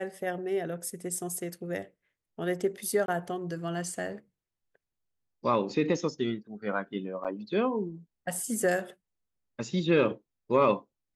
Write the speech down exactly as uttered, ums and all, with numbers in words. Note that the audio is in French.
fermée alors que c'était censé être ouvert. On était plusieurs à attendre devant la salle. Waouh, c'était censé être ouvert à quelle heure? À huit heures ou À six heures. à six heures? Waouh.